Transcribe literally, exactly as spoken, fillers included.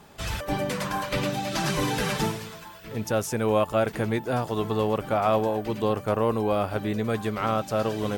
intaasina waa qaar ka mid ah qodobada warka caawa ugu doorka roon waa habeenimo jimcaha taariikhduna